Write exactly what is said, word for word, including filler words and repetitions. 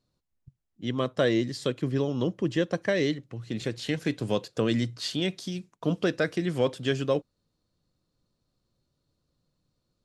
e matar ele, só que o vilão não podia atacar ele, porque ele já tinha feito o voto. Então ele tinha que completar aquele voto de ajudar o